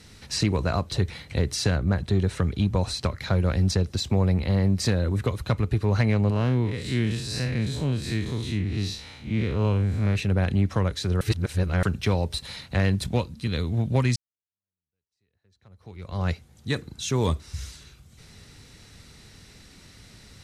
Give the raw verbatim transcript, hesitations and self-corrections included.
see what they're up to. It's uh, Matt Duda from e boss dot co dot n z this morning, and uh, we've got a couple of people hanging on the line. Information about new products that are for different jobs, and what you know, what is has kind of caught your eye? Yep, sure.